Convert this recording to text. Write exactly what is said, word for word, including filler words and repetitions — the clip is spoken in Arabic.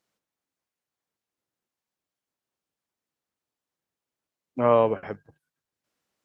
اه بحبه.